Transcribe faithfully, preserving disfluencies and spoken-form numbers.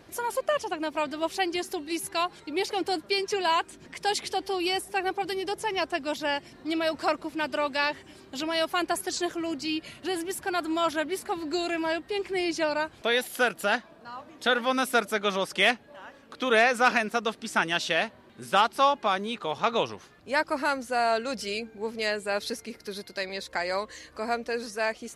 Co nas otacza tak naprawdę, bo wszędzie jest tu blisko i mieszkam tu od pięciu lat. Ktoś, kto tu jest, tak naprawdę nie docenia tego, że nie mają korków na drogach, że mają fantastycznych ludzi, że jest blisko nad morze, blisko w góry, mają piękne jeziora. To jest serce, czerwone serce gorzowskie, które zachęca do wpisania się. Za co pani kocha Gorzów? Ja kocham za ludzi, głównie za wszystkich, którzy tutaj mieszkają. Kocham też za historię.